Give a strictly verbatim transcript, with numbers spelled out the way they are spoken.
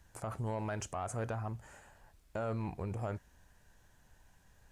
einfach nur meinen Spaß heute haben ähm, und halt